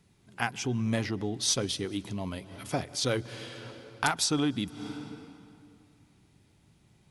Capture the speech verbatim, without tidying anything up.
actual measurable socio-economic effects. So absolutely